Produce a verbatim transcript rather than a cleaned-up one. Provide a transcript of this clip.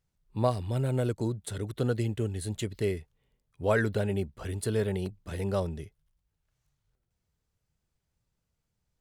మా అమ్మానాన్నలకు జరుగుతున్నదేంటో నిజం చెబితే, వాళ్ళు దానిని భరించలేరని భయంగా ఉంది.